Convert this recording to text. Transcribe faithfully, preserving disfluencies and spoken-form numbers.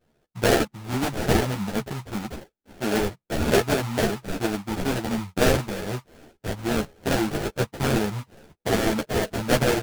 that you would ban and not compete, or never admit that there would be sort of an embargo of your face appearing on uh, another